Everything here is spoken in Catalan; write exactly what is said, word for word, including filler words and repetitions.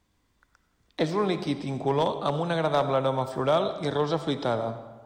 És un líquid incolor amb una agradable aroma floral i rosa afruitada.